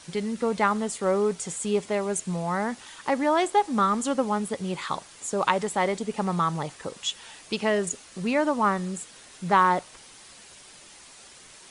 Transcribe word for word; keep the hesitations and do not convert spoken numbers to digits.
didn't go down this road to see if there was more, I realized that moms are the ones that need help. So I decided to become a mom life coach because we are the ones that